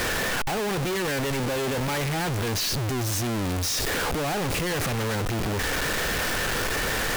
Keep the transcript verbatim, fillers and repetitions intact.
I don't want to be around anybody that might have this disease. Well, I don't care if I'm around people.